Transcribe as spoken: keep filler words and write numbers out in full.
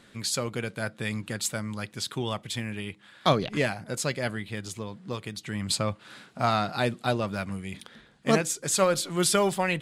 so good at that thing gets them like this cool opportunity. Oh yeah, yeah. That's like every kid's little little kid's dream. So uh, I I love that movie, and well, it's so it's, it was so funny